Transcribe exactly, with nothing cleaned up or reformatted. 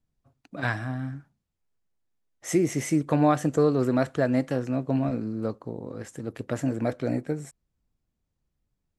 Ajá. Sí, sí, sí, cómo hacen todos los demás planetas, ¿no? Cómo lo, co- este, lo que pasa en los demás planetas.